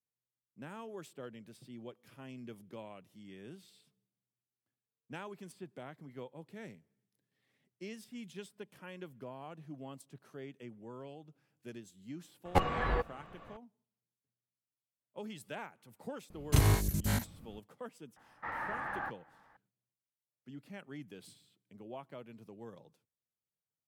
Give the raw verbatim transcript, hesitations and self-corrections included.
Now we're starting to see what kind of God he is. Now we can sit back and we go, okay, is he just the kind of God who wants to create a world that is useful and practical? Oh, he's that. Of course the world is useful. Of course it's practical. But you can't read this and go walk out into the world